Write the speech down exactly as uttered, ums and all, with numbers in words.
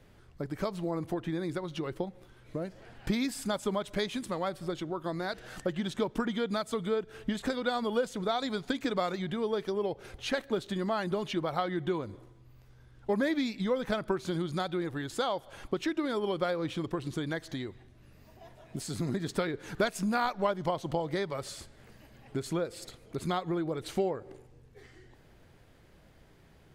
Like the Cubs won in fourteen innings, that was joyful, right? Peace, not so much. Patience, my wife says I should work on that. Like you just go pretty good, not so good. You just kind of go down the list and without even thinking about it, you do like a little checklist in your mind, don't you, about how you're doing. Or maybe you're the kind of person who's not doing it for yourself, but you're doing a little evaluation of the person sitting next to you. This is, let me just tell you, that's not why the Apostle Paul gave us this list. That's not really what it's for.